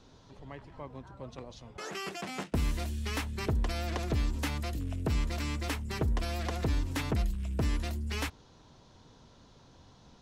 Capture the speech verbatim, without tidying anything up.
informatie untuk konsolation.